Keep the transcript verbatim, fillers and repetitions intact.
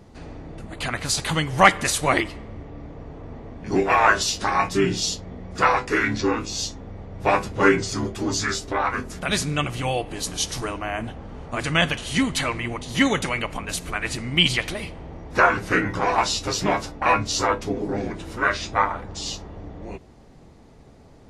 The Mechanicus are coming right this way! You are Astartes, Dark Angels. What brings you to this planet? That is none of your business, Drillman. I demand that you tell me what you are doing upon this planet immediately. Delphine Glass does not answer to rude fleshbags.